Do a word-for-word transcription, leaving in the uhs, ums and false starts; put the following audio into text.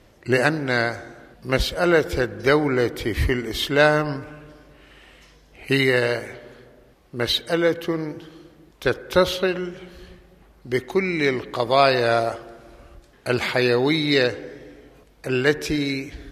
لأن مسألة الدولة في الإسلام هي مسألة تتصل بكل القضايا الحيوية التي